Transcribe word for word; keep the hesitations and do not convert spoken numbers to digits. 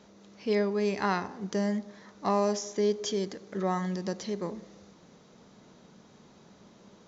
Here we are, then, all seated round the table.